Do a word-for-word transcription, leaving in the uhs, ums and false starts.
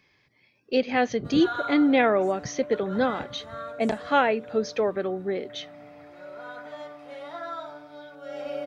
It has a deep and narrow occipital notch and a high postorbital ridge.